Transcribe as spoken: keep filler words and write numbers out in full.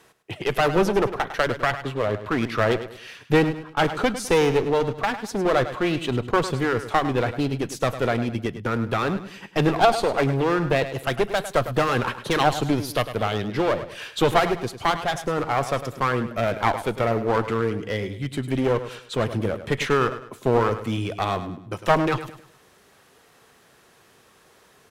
if I wasn't going to pra- try to practice what I preach, right, then I could say that, well, the practicing what I preach and the perseverance taught me that I need to get stuff that I need to get done, done. And then also I learned that if I get that stuff done, I can also do the stuff that I enjoy. So if I get this podcast done, I also have to find an outfit that I wore during a YouTube video so I can get a picture for the um, the thumbnail.